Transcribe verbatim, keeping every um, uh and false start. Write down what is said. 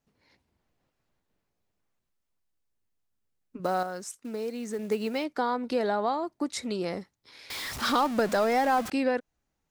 बस मेरी जिंदगी में काम के अलावा कुछ नहीं है। आप बताओ यार, आपकी वर्क